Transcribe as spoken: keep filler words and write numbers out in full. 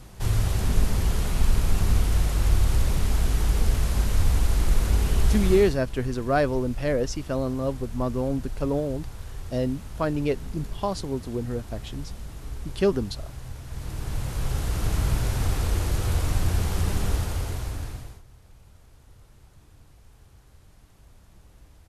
Two years after his arrival in Paris, he fell in love with Madame de Calonde, and finding it impossible to win her affections, he killed himself.